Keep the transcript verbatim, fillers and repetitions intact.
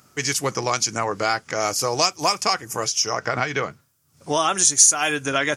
We just went to lunch and now we're back. Uh, so a lot, a lot of talking for us, Shotgun. How you doing? Well, I'm just excited that I got